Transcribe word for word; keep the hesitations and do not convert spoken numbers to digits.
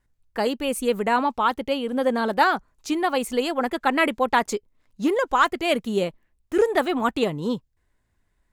கைபேசிய விடாம பாத்துட்டே இருந்ததுனால தான் சின்ன வயசுலயே உனக்கு கண்ணாடி போட்டாச்சு. இன்னும் பாத்துட்டே இருக்கியே, திருந்தவே மாட்டியா நீ?